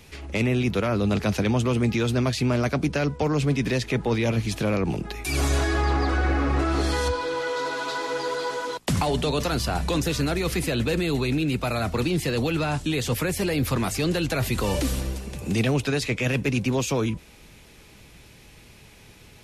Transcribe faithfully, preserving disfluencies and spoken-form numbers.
en el litoral, donde alcanzaremos los veintidós de máxima en la capital por los veintitrés que podía registrar Almonte. Autocotransa, concesionario oficial B M W y Mini para la provincia de Huelva, les ofrece la información del tráfico. Dirán ustedes que qué repetitivo soy,